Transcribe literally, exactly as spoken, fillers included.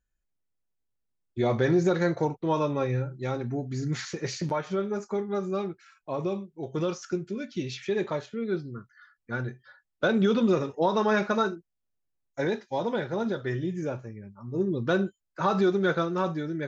Ya ben izlerken korktum adamdan ya. Yani bu bizim başrol nasıl korkmaz abi. Adam o kadar sıkıntılı ki hiçbir şey de kaçmıyor gözünden. Yani ben diyordum zaten o adama yakalan evet o adama yakalanınca belliydi zaten yani anladın mı? Ben ha diyordum yakalandı ha diyordum